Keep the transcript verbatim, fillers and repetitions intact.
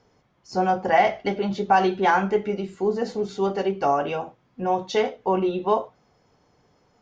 Sono tre le principali piante più diffuse sul suo territorio: noce, olivo,